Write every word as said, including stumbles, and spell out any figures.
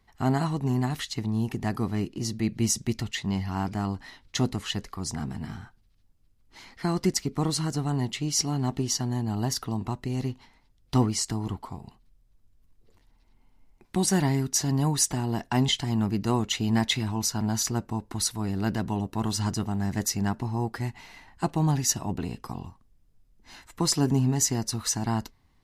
a náhodný návštevník Dagovej izby by zbytočne hádal, čo to všetko znamená. Chaoticky porozhadzované čísla napísané na lesklom papieri tou istou rukou. Pozerajúce neustále Einsteinovi do očí, načiahol sa naslepo po svoje ledabolo porozhadzované veci na pohovke a pomaly sa obliekol. V posledných mesiacoch sa rád